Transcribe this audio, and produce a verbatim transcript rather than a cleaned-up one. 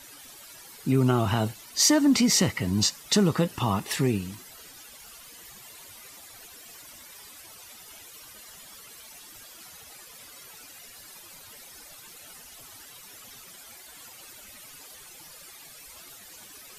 You now have seventy seconds to look at part three.